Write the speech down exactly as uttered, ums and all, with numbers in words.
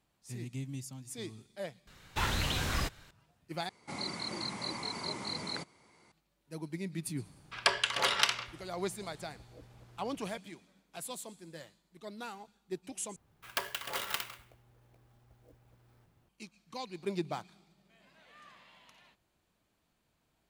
So they gave me something see, to... Hey. If I... They will begin to beat you. Because you are wasting my time. I want to help you. I saw something there. Because now, they took something. God will bring it back.